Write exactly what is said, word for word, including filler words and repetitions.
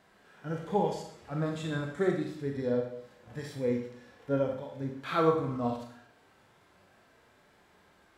And of course, I mentioned in a previous video this week that I've got the Paragon knot